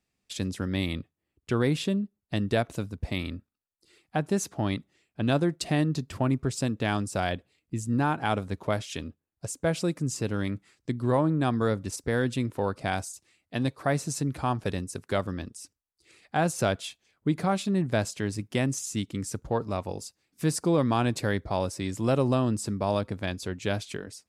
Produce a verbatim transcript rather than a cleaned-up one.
questions remain: duration and depth of the pain. At this point, another ten to twenty percent downside is not out of the question, especially considering the growing number of disparaging forecasts and the crisis in confidence of governments. As such, we caution investors against seeking support levels, fiscal or monetary policies, let alone symbolic events or gestures.